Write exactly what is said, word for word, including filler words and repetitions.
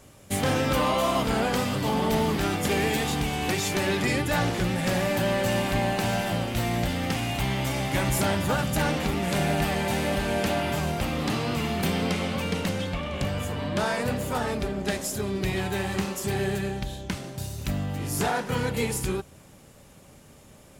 Verloren ohne dich, ich will dir danken, Herr. Ganz einfach danken, Herr. Von meinen Feinden deckst du mir den Tisch. Wie Salbe gießt du